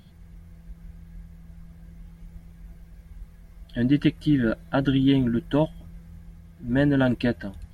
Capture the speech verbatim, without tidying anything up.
Un détective, Adrien Letort, mène l'enquête.